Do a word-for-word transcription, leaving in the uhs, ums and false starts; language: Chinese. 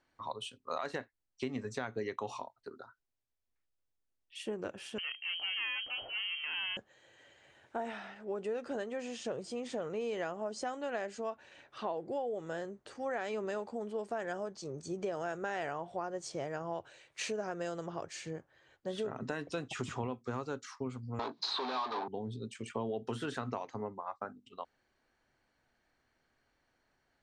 好的选择，而且给你的价格也够好，对不对？是的，是的。哎呀，我觉得可能就是省心省力，然后相对来说好过我们突然又没有空做饭，然后紧急点外卖，然后花的钱，然后吃的还没有那么好吃，那就。是啊，但但求求了，不要再出什么塑料那种东西了，求求了，我不是想找他们麻烦，你知道吗？